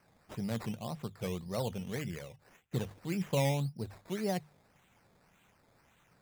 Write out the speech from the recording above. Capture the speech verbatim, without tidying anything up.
To mention offer code Relevant Radio, get a free phone with free access